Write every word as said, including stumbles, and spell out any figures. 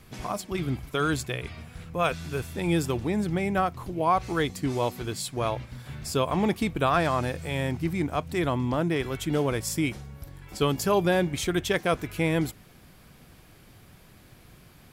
possibly even Thursday. But the thing is, the winds may not cooperate too well for this swell. So I'm going to keep an eye on it and give you an update on Monday to let you know what I see. So until then, be sure to check out the cams.